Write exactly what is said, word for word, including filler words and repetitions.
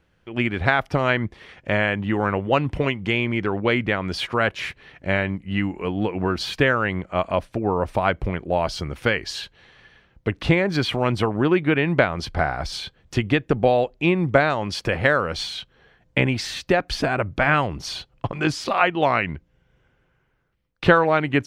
lead at halftime, and you were in a one-point game either way down the stretch, and you were staring a, a four or a five-point loss in the face. But Kansas runs a really good inbounds pass to get the ball inbounds to Harris, and he steps out of bounds on this sideline. Carolina gets